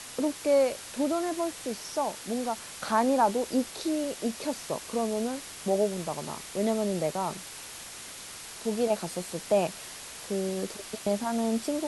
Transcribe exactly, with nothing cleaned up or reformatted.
새롭게 도전해볼 수 있어. 뭔가 간이라도 익히, 익혔어. 그러면은 먹어본다거나. 왜냐면은 내가 독일에 갔었을 때 그 독일에 사는 친구